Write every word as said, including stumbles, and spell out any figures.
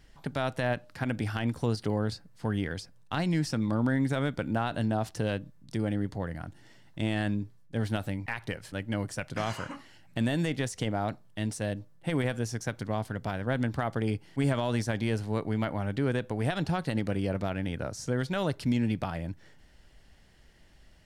about that kind of behind closed doors for years. I knew some murmurings of it, but not enough to do any reporting on. And there was nothing active, like no accepted offer. And then they just came out and said, hey, we have this accepted offer to buy the Redmond property. We have all these ideas of what we might want to do with it, but we haven't talked to anybody yet about any of those. So there was no like community buy-in.